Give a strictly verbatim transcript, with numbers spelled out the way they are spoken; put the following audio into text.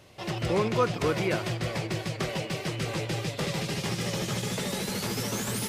Phone को धो दिया।